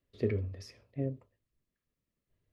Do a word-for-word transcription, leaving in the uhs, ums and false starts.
してるんですよね。